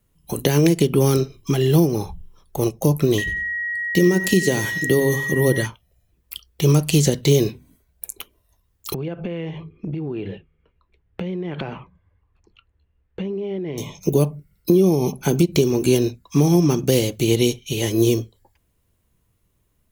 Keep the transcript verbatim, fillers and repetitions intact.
Odange ki dwon malongo kun kok ni tye ma kica do rwoda, tye ma kica tin, wiya pe bino wil, pe ineka, pe ingene gwok nyo abitimo gin mo maber piri i anyim.